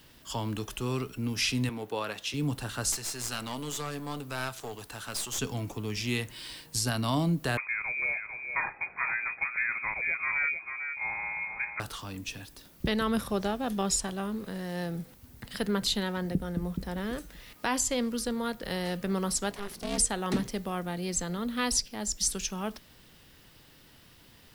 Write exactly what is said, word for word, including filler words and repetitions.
خانم دکتر نوشین مبارکی، متخصص زنان و زایمان و فوق تخصص انکولوژی زنان، در خواهیم کرد. به نام خدا و با سلام خدمت شنوندگان محترم. بحث امروز ما به مناسبت هفته سلامت باروری زنان هست که از بیست و چهار